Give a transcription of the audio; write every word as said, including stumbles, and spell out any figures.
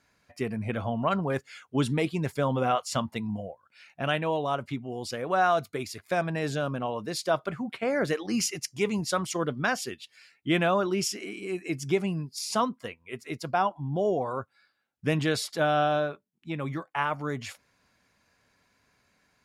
did and hit a home run with was making the film about something more. And I know a lot of people will say, well, it's basic feminism and all of this stuff, but who cares? At least it's giving some sort of message, you know, at least it's giving something. It's, it's about more than just, uh, you know, your average